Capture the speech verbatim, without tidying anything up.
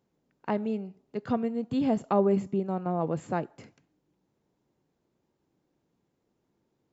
I mean the community has always been on our side